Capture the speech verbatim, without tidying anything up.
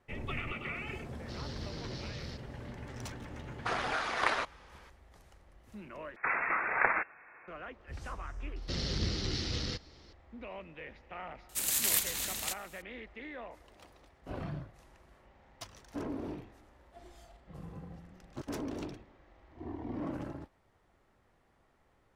No es... Caray, estaba aquí. ¿Dónde estás? No te escaparás de mí, tío.